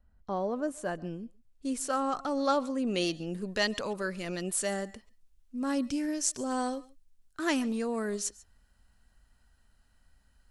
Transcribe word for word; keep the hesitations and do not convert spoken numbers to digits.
All of a sudden, he saw a lovely maiden who bent over him and said, "My dearest love, I am yours.